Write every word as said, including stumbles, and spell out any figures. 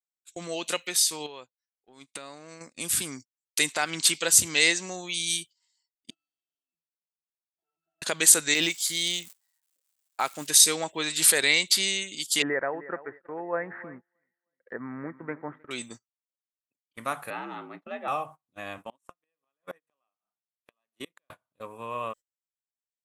como outra pessoa. Ou então, enfim, tentar mentir pra si mesmo e na cabeça dele que aconteceu uma coisa diferente e que ele era outra pessoa, enfim, é muito bem construído. Que bacana, muito legal. É bom saber. Dica, eu vou